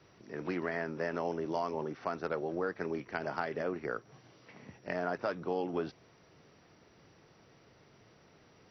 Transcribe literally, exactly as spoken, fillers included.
and we ran then only long-only funds. I thought, well, where can we kind of hide out here? And I thought gold was